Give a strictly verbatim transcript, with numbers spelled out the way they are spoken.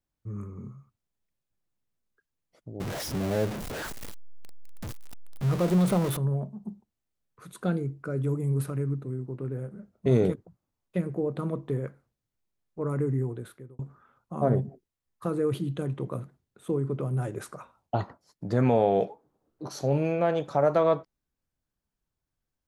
うん。そうですね。中島さんはそのふつかにいっかいジョギングされるということで、まあ、健、ええ、健康を保っておられるようですけど、あはい。の風邪をひいたりとかそういうことはないですか？あ、でも、そんなに体が